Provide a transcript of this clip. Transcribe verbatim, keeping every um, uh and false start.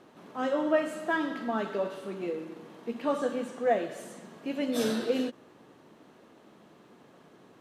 I always thank my God for you because of his grace given you in